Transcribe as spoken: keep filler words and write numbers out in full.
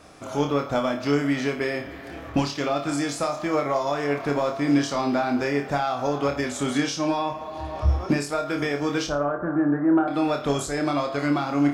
خود و توجه ویژه به مشکلات زیرساختی و راه‌های ارتباطی نشان دهنده تعهد و دلسوزی شما نسبت به بهبود شرایط زندگی مردم و توسعه مناطق محروم